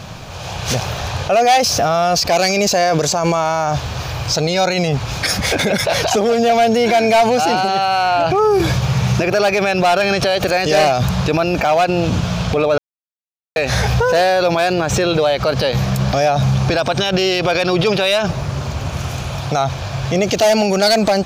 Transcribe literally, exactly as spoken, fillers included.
Halo guys, uh, sekarang ini saya bersama senior ini. Suhunya mancing ikan gabus ini. Ah, nah kita lagi main bareng ini coy, ceritanya coy. Yeah. Cuman kawan pulau eh, saya lumayan hasil dua ekor coy. Oh ya. Tapi dapatnya di bagian ujung coy ya. Nah, ini kita yang menggunakan pancing